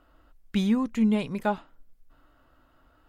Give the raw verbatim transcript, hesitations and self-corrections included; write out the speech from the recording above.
biodynamiker,